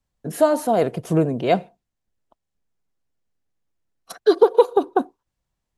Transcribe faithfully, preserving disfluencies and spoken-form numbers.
수아수아 이렇게 부르는 게요?